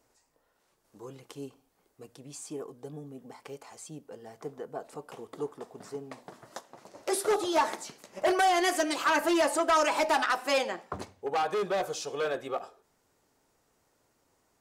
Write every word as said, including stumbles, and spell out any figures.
بقول لك ايه، ما تجيبيش سيره قدام امك بحكايه حسيب اللي هتبدا بقى تفكر وتلوكلك وتزن. اسكتي يا اختي، الميه نازله من الحنفيه سودا وريحتها معفنه. وبعدين بقى في الشغلانه دي بقى